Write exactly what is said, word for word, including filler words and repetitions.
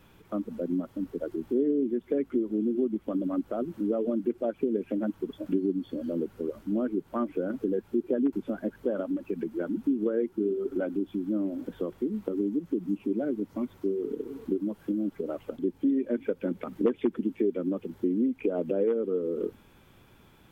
centre d'animation pédagogique. Et je sais qu'au niveau du fondamental, nous avons dépassé les cinquante pour cent d'évolution dans le programme. Moi, je pense hein, que les spécialistes qui sont experts en matière d'examen, ils voient que la décision est sortie. Ça veut dire que d'ici là, je pense que le maximum sera fait. Depuis un certain temps, la sécurité dans notre pays, qui a d'ailleurs... Euh,